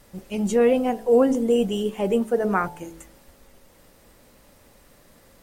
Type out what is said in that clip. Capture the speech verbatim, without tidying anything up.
injuring an old lady heading for the market.